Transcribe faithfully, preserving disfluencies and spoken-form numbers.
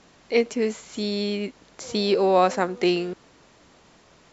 N T U C C E O or something